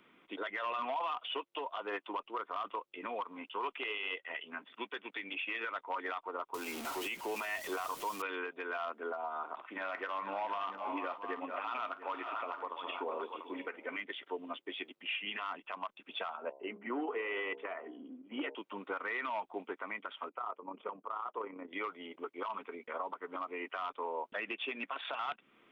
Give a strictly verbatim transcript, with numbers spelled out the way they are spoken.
La Garola Nuova sotto ha delle tubature tra l'altro enormi, solo che eh, innanzitutto è tutto in discesa e raccoglie l'acqua della collina, così come la rotonda del, della, della fine della Garola Nuova lì della Pedemontana raccoglie tutta l'acqua da Sassuolo, quindi praticamente si forma una specie di piscina diciamo artificiale, e in più eh, cioè, lì è tutto un terreno completamente asfaltato, non c'è un prato in giro di due chilometri, che è roba che abbiamo ereditato dai decenni passati.